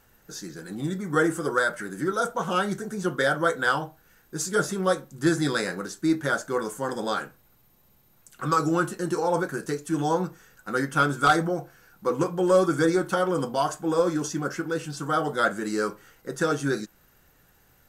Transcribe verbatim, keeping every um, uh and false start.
this season. And you need to be ready for the rapture. If you're left behind, you think things are bad right now, this is going to seem like Disneyland with a speed pass go to the front of the line. I'm not going to, into all of it because it takes too long. I know your time is valuable. But look below the video title in the box below. You'll see my Tribulation Survival Guide video. It tells you